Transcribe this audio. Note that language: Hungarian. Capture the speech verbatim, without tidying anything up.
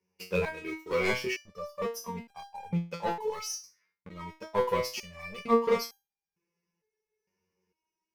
talán előforrás, és mutathatsz, amit, amit te akarsz, meg amit te akarsz csinálni, akkor az